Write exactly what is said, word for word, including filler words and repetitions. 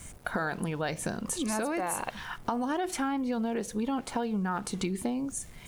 currently licensed. That's so it's bad. A lot of times you'll notice we don't tell you not to do things.